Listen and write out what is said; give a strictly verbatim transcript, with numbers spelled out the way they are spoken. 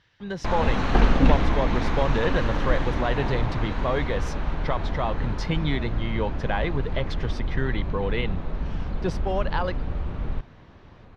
This morning, the bomb squad responded and the threat was later deemed to be bogus. Trump's trial continued in New York today with extra security brought in. To sport, Alex